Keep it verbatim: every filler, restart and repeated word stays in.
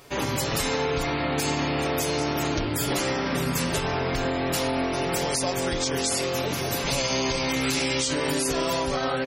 All creatures. All creatures of our